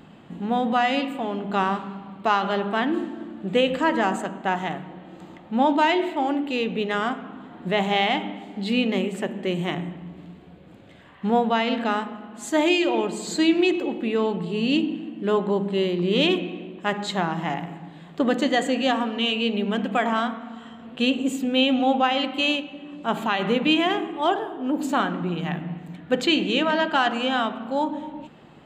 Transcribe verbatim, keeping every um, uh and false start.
Mobile phone का पागलपन देखा जा सकता है। मोबाइल फ़ोन के बिना वह जी नहीं सकते हैं। मोबाइल का सही और सीमित उपयोग ही लोगों के लिए अच्छा है। तो बच्चे, जैसे कि हमने ये निबंध पढ़ा कि इसमें मोबाइल के फ़ायदे भी हैं और नुकसान भी है। बच्चे, ये वाला कार्य आपको